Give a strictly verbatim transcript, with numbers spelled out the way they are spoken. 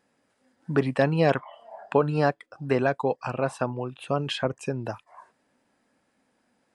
Britainiar poniak delako arraza multzoan sartzen da.